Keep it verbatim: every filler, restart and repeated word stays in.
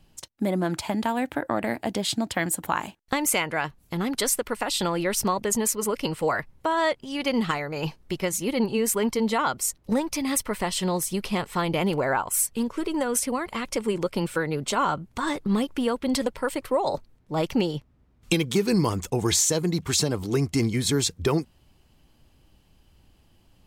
Minimum ten dollars per order. Additional terms apply. I'm Sandra, and I'm just the professional your small business was looking for. But you didn't hire me because you didn't use LinkedIn Jobs. LinkedIn has professionals you can't find anywhere else, including those who aren't actively looking for a new job, but might be open to the perfect role, like me. In a given month, over seventy percent of LinkedIn users don't